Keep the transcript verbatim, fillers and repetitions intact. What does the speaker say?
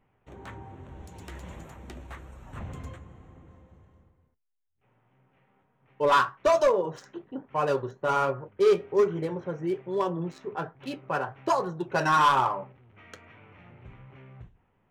Olá a todos! Quem fala é o Gustavo e hoje iremos fazer um anúncio aqui para todos do canal.